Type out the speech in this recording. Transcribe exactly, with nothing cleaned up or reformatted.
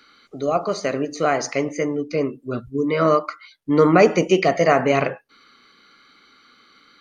Doako zerbitzua eskaintzen duten webguneok nonbaitetik atera behar